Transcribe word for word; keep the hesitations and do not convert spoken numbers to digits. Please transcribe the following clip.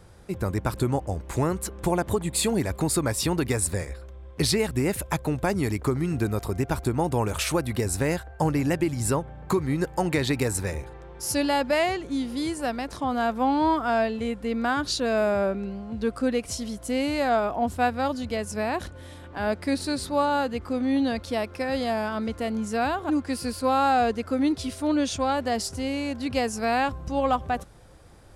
est un département en pointe pour la production et la consommation de gaz vert. G R D F accompagne les communes de notre département dans leur choix du gaz vert en les labellisant « Communes engagées gaz vert ». Ce label, il vise à mettre en avant euh, les démarches euh, de collectivités euh, en faveur du gaz vert, euh, que ce soit des communes qui accueillent euh, un méthaniseur ou que ce soit euh, des communes qui font le choix d'acheter du gaz vert pour leur patrimoine.